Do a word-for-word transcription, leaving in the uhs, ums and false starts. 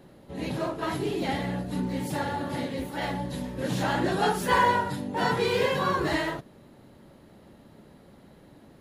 Les campagnards, toutes les sœurs et les frères, le chat, le boxeur, Paris et grand-mère.